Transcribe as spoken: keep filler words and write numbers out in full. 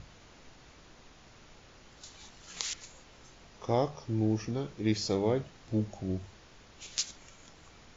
Как нужно рисовать букву?